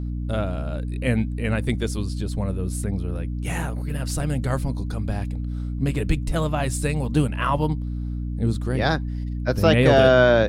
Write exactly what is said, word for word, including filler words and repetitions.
Uh, and and I think this was just one of those things where, like, yeah, we're gonna have Simon and Garfunkel come back and make it a big televised thing. We'll do an album. It was great. Yeah, that's they like uh,